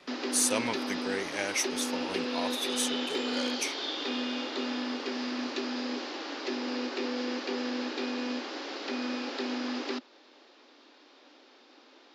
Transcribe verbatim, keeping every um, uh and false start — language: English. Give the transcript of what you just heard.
Some of the grey ash was falling off the circular edge.